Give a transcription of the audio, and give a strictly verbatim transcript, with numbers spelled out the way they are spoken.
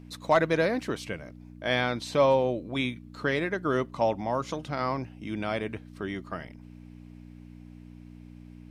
It's quite a bit of interest in it. And so we created a group called Marshalltown United for Ukraine.